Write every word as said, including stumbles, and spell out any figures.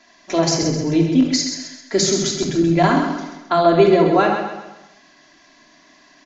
classe de polítics que substituirà a la vella guàrdia